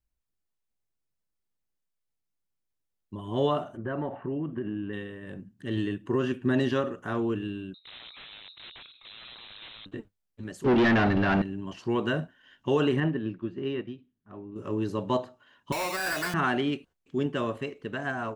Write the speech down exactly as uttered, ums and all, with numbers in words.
ما هو ده مفروض البروجكت مانجر او المسؤول يعني عن عن المشروع ده، هو اللي يهندل الجزئيه دي او او يظبطها. هو بقى رماها عليك وانت وافقت بقى